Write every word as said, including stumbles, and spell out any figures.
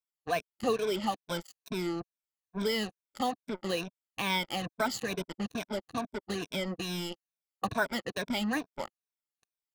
like, totally helpless to live comfortably and, and frustrated that they can't live comfortably in the apartment that they're paying rent for.